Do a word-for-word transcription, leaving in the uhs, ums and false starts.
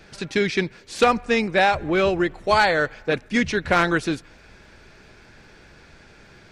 Constitution, something that will require that future Congresses